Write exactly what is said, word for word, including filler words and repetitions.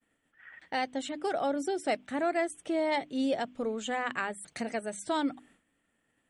تشکر آرزو صاحب. قرار است که این پروژه از قرقیزستان